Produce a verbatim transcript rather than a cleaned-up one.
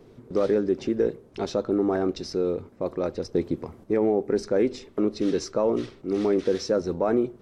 Doar el decide, așa că nu mai am ce să fac la această echipă. Eu mă opresc aici, nu țin de scaun, nu mă interesează banii.